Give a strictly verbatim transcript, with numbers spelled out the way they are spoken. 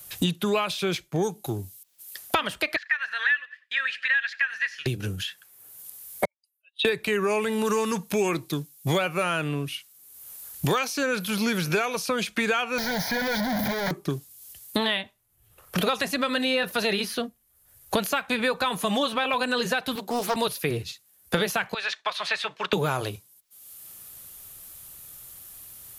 E tu achas pouco? Pá, mas porquê é que as escadas da Lelo iam inspirar as escadas desses livros? J K Rowling morou no Porto, bué de anos. Boas cenas dos livros dela são inspiradas em cenas do Porto. É. Portugal tem sempre a mania de fazer isso. Quando sabe que viveu cá um famoso, vai logo analisar tudo o que o famoso fez, para ver se há coisas que possam ser sobre Portugal.